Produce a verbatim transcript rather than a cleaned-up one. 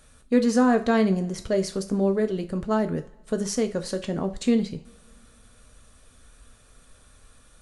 Your desire of dining in this place was the more readily complied with, for the sake of such an opportunity.